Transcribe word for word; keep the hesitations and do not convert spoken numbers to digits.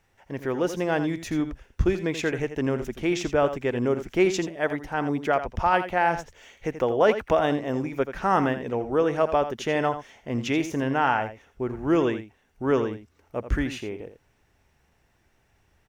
And if you're listening on YouTube, please make sure to hit the notification bell to get a notification every time we drop a podcast. Hit the like button and leave a comment. It'll really help out the channel, and Jason and I would really, really appreciate it.